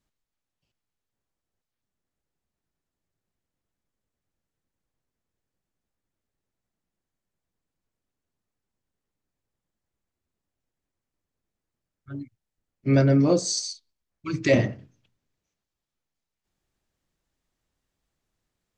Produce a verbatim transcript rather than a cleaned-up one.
ما انا بص، قول تاني.